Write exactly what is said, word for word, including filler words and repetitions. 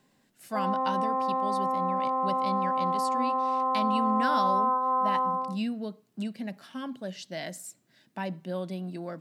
from other people's within your within your industry, and you know that you will you can accomplish this by building your